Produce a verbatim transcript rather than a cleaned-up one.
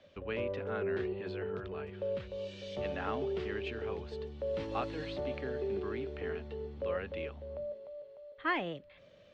the way to honor his or her life. And now, here is your host, author, speaker, and bereaved parent, Laura Diehl. Hi,